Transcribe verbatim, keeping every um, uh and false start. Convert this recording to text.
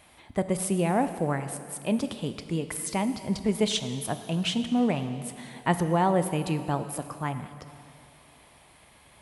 that the Sierra forests indicate the extent and positions of ancient moraines as well as they do belts of climate.